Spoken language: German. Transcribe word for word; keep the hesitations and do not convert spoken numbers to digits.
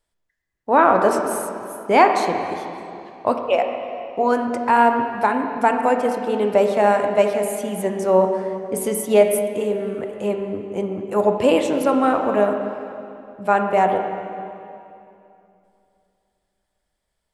Wow, das ist sehr chillig. Okay. Und, ähm, wann wann wollt ihr so gehen? In welcher in welcher Season so? Ist es jetzt im im im europäischen Sommer oder wann werdet